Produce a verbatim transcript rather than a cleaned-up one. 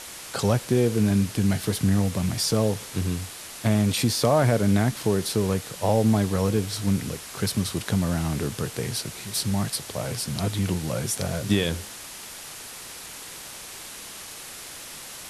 collective, and then did my first mural by myself. Mm-hmm. And she saw I had a knack for it, so like all my relatives, when like Christmas would come around or birthdays, like here's some art supplies, and I'd utilize that. Yeah.